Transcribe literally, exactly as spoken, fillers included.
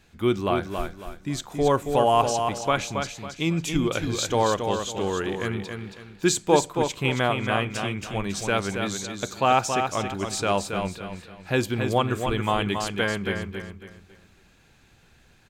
good life, good life. These core, core philosophy, philosophy questions, questions into, into a historical, historical story. story. And, and this book, this book which came which out in nineteen twenty-seven, is a classic, classic unto itself and has been, has wonderfully, been wonderfully mind-expanding.